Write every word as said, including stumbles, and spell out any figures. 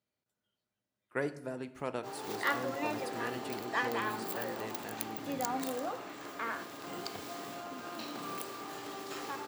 Great Valley Products was known for its managing employees and their families.